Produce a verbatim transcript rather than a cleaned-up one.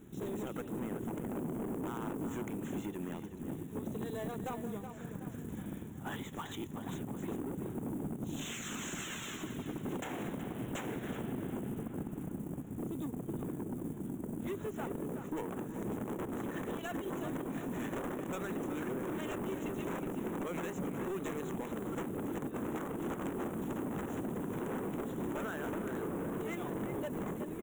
Ça va pas trop merde. Ah, jogging, fusil de merde. Allez, c'est parti, on s'est confié. C'est tout. Juste ça. Wow. Et la piste, hein. Pas mal, il faut le jouer. Mais la piste, c'était fou. Moi, je laisse mon micro, Dieu je crois. Pas mal, hein.